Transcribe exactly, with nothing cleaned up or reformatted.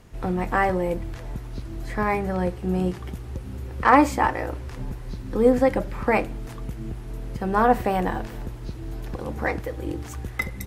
on my eyelid, trying to like make eyeshadow. It leaves like a print, which I'm not a fan of. A little print it leaves.